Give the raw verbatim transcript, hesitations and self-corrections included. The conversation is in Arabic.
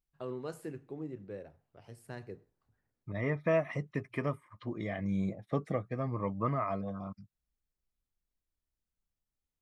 او الممثل الكوميدي البارع، بحسها كده. ما هي فيها حتة كده فتو- يعني فطرة كده من ربنا على